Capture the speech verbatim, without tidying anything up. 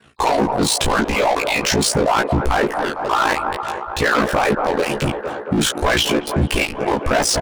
Calmness toward the only interests that occupied her mind terrified Palenque, whose questions became more pressing.